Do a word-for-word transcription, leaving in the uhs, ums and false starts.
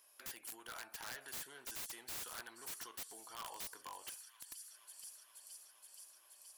Krieg wurde ein Teil des Höhlensystems zu einem Luftschutzbunker ausgebaut.